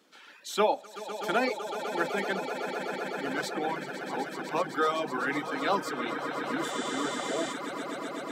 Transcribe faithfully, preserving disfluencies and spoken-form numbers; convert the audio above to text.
So, tonight, we're thinking we missed going out for pub grub or anything else that we used to do in the home.